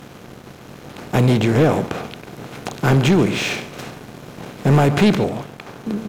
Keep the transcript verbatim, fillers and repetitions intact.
I need your help. I'm Jewish, and my people,